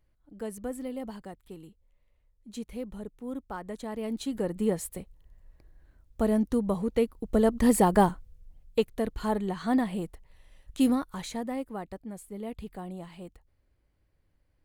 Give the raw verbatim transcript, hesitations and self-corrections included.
गजबजलेल्या भागात केली, जिथे भरपूर पादचाऱ्यांची गर्दी असते. परंतु बहुतेक उपलब्ध जागा एकतर फार लहान आहेत किंवा आशादायक वाटत नसलेल्या ठिकाणी आहेत.